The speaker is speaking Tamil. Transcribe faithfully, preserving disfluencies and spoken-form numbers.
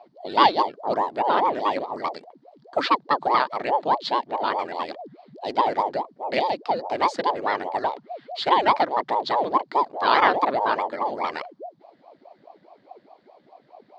விமானங்களும்